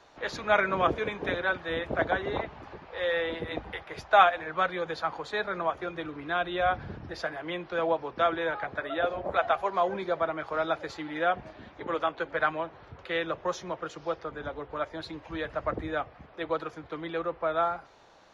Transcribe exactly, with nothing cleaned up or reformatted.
Es una renovación integral de esta calle eh, que está en el barrio de San José, renovación de luminaria, de saneamiento, de agua potable, de alcantarillado, plataforma única para mejorar la accesibilidad y por lo tanto esperamos que en los próximos presupuestos de la corporación se incluya esta partida de cuatrocientos mil euros para